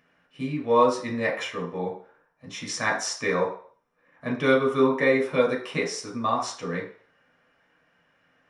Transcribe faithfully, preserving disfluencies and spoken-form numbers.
He was inexorable, and she sat still, and d'Urberville gave her the kiss of mastery.